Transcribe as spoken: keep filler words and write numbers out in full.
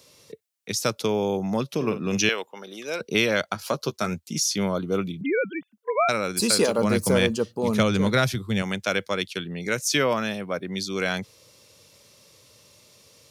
è stato molto longevo come leader e ha fatto tantissimo a livello di raddrizzare sì, sì, il Giappone come il, Giappone, il calo cioè. demografico, quindi aumentare parecchio l'immigrazione, varie misure anche